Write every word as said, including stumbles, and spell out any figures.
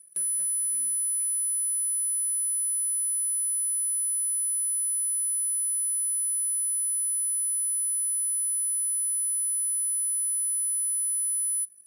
Doctor Freeze.